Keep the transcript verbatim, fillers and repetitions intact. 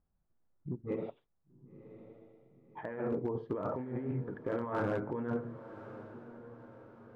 ماشي. حلو، بص بقى كوميدي بتتكلم عن أيقونة